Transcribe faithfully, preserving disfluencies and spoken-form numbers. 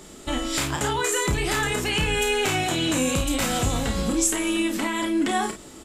I know exactly how you feel when you say you've had enough.